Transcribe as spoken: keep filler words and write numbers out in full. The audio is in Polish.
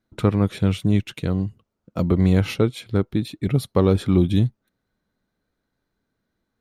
czarnoksiężniczkiem, aby mieszać, lepić i rozpalać ludzi?